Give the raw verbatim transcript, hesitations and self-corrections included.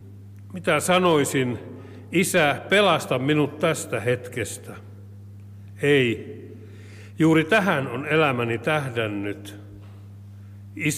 Mitä sanoisin, Isä, pelasta minut tästä hetkestä. Ei, juuri tähän on elämäni tähdännyt.